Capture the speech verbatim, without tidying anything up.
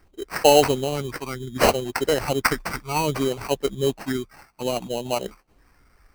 it falls in line with what I'm going to be showing you today, how to take technology and help it make you a lot more money.